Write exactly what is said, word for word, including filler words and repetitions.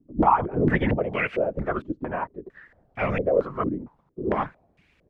I don't think anybody would have said. I think that was just enacted. I don't think that was a voting law.